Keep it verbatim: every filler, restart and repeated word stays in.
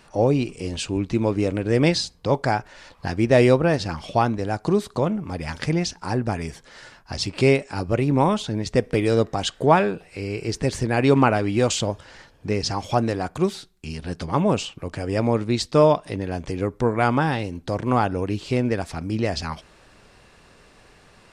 Hoy, en su último viernes de mes, toca la vida y obra de San Juan de la Cruz con María Ángeles Álvarez. Así que abrimos en este periodo pascual eh, este escenario maravilloso de San Juan de la Cruz y retomamos lo que habíamos visto en el anterior programa en torno al origen de la familia de San Juan.